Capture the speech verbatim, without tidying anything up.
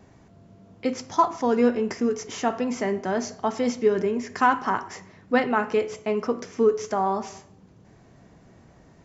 its portfolio includes shopping centres office buildings car parks wet markets and cooked food stalls